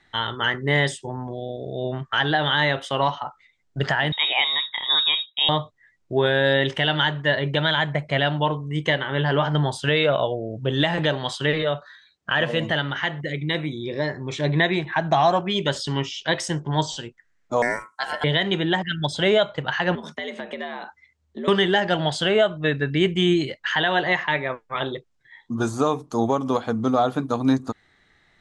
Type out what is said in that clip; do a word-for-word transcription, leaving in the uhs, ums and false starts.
مع الناس وم- ومعلقة معايا بصراحة. بتاع اه والكلام عدى الجمال عدى الكلام برضه، دي كان عاملها لواحدة مصرية او باللهجة المصرية. عارف انت اه. لما حد اجنبي يغ... مش اجنبي، حد عربي بس مش اكسنت مصري، اه. يغني باللهجة المصرية بتبقى حاجة مختلفة كده. لون اللهجة المصرية ب... ب- بيدي حلاوة لأي حاجة يا معلم. بالظبط. وبرضه بحب له، عارف انت اغنيه